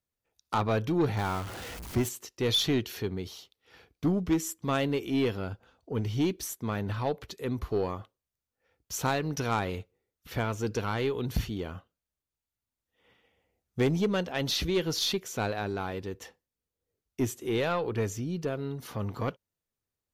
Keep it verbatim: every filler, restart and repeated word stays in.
Aber du, Herr, bist der Schild für mich. Du bist meine Ehre und hebst mein Haupt empor. Psalm drei, Verse drei und vier. Wenn jemand ein schweres Schicksal erleidet, ist er oder sie dann von Gott